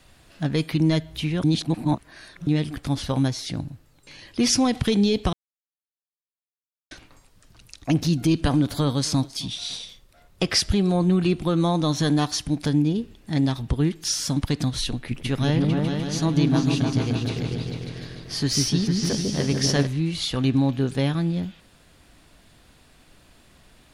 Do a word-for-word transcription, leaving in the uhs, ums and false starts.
avec une nature uniquement en continuelle transformation. Laissons imprégner par guidés par notre ressenti. Exprimons-nous librement dans un art spontané, un art brut, sans prétention culturelle, sans démarche intellectuelle. Ce site, avec sa vue sur les monts d'Auvergne,